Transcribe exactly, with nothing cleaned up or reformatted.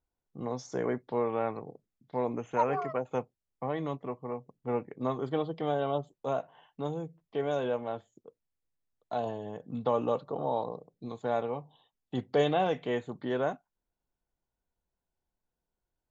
No sé, güey, por, algo- por donde sea de que pasa. Ay, no, te lo juro. Pero que- no, es que no sé qué me daría más. Ah, no sé qué me daría más eh, dolor, como, no sé, algo. Y pena de que supiera.